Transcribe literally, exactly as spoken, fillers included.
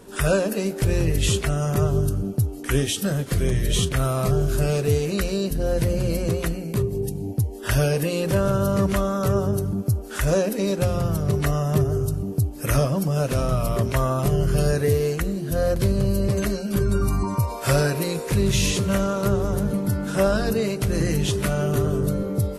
Hare Krishna, Krishna Krishna, Hare Hare, Hare Rama, Hare Rama, Rama Rama, Hare Hare, Hare Krishna, Hare Krishna.